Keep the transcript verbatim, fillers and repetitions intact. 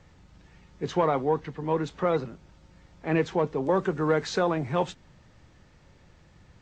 It's what I've worked to promote as president. And it's what the work of direct selling helps